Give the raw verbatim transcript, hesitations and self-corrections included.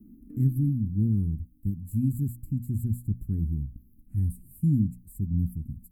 Every word that Jesus teaches us to pray here has huge significance.